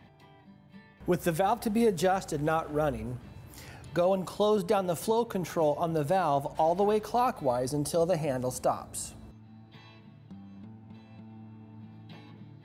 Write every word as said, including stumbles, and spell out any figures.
With the valve to be adjusted not running, go and close down the flow control on the valve all the way clockwise until the handle stops.